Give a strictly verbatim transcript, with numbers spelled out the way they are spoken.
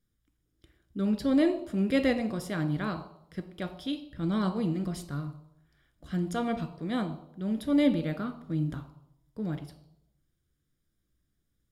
농촌은 붕괴되는 것이 아니라 급격히 변화하고 있는 것이다. 관점을 바꾸면 농촌의 미래가 보인다고 말이죠.